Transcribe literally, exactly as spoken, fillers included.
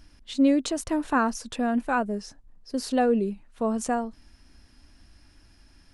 She knew just how fast to turn for others, so slowly for herself.